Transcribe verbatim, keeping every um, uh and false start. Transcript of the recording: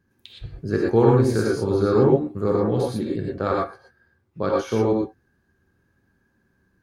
The cornices of the room were mostly intact, but showed